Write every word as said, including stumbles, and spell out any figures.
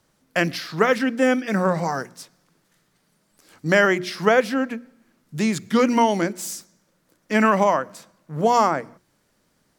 and treasured them in her heart. Mary treasured these good moments in her heart. Why?